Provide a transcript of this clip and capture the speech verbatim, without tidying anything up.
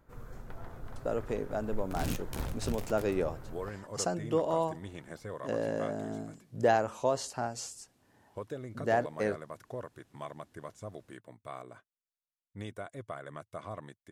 برای پیوند با معشوق، مثل مطلق یاد. اصلا دعا درخواست هست Hotellin katolla majailevat korpit marmattivat savupiipun päällä. Niitä epäilemättä harmitti,